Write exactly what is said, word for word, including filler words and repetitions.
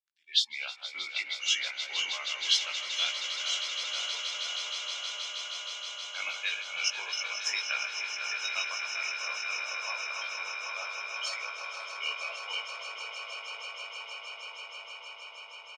Desnia pyrkimyksiä voimaan omistamaan päätöksessä. Kannattajat myös korostavat sitä, että tapahtuu asioita, joita on voimaan.